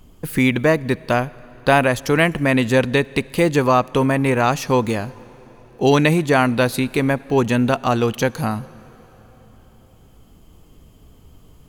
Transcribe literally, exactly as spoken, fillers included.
Feedback ਦਿੱਤਾ ਤਾਂ restaurant manager ਦੇ ਤਿੱਖੇ ਜਵਾਬ ਤੋਂ ਮੈਂ ਨਿਰਾਸ਼ ਹੋ ਗਿਆ। ਉਹ ਨਹੀਂ ਜਾਣਦਾ ਸੀ ਕਿ ਮੈਂ ਭੋਜਨ ਦਾ ਆਲੋਚਕ ਹਾਂ।